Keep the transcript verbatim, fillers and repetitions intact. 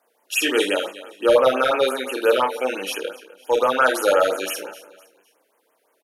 چی بگم؟ یادم نندازین که دلم خون میشه. خدا نگذره ازشون.